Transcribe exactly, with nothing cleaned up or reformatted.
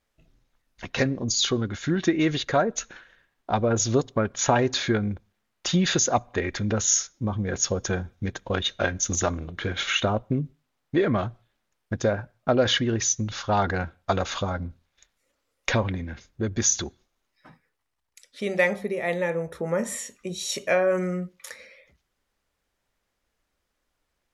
Wir kennen uns schon eine gefühlte Ewigkeit, aber es wird mal Zeit für ein tiefes Update und das machen wir jetzt heute mit euch allen zusammen. Und wir starten, wie immer, mit der allerschwierigsten Frage aller Fragen. Caroline, wer bist du? Vielen Dank für die Einladung, Thomas. Ich ähm,